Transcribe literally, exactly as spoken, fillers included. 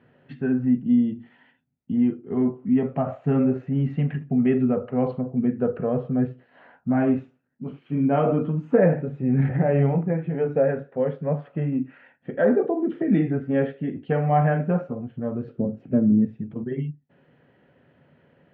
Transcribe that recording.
e, e eu ia passando assim, sempre com medo da próxima, com medo da próxima, mas, mas no final deu tudo certo, assim, né? Aí ontem eu tive essa resposta, nossa, fiquei. Ainda estou muito feliz, assim, acho que, que é uma realização no final das contas, pra mim, assim, tô bem.